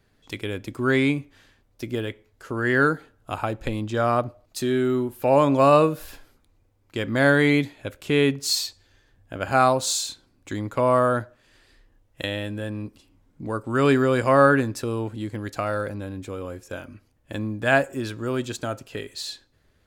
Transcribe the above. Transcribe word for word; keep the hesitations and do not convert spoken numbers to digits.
to get a degree, to get a career, a high-paying job, to fall in love, get married, have kids, have a house, dream car, and then work really, really hard until you can retire and then enjoy life then. And that is really just not the case.